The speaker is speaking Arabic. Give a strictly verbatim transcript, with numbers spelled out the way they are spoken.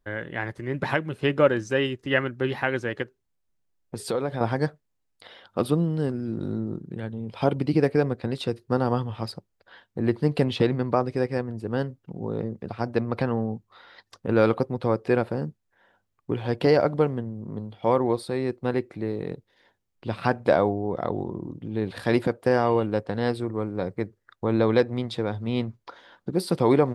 آه، يعني تنين بحجم فيجر ازاي تعمل بيه حاجة زي كده؟ بس اقول لك على حاجه. اظن ال... يعني الحرب دي كده كده ما كانتش هتتمنع مهما حصل. الاتنين كانوا شايلين من بعض كده كده من زمان، ولحد ما كانوا العلاقات متوتره، فاهم؟ والحكايه اكبر من من حوار وصيه ملك ل... لحد او او للخليفه بتاعه، ولا تنازل ولا كده، ولا ولاد مين شبه مين. دي قصه طويله